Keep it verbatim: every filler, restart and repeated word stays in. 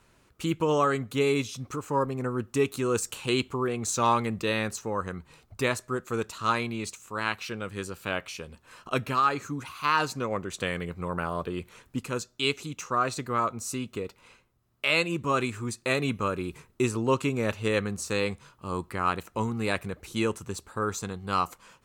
People are engaged in performing in a ridiculous capering song and dance for him, desperate for the tiniest fraction of his affection. A guy who has no understanding of normality, because if he tries to go out and seek it, anybody who's anybody is looking at him and saying, oh God, if only I can appeal to this person enough,